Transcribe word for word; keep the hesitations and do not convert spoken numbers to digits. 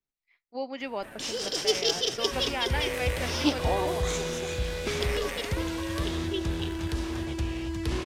वो मुझे बहुत पसंद लगता है यार, तो कभी आना, इनवाइट करती हूँ मैं तुमको।